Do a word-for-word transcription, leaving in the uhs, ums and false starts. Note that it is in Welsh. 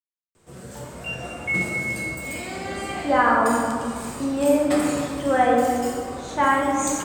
Iawn, un, dwy, llais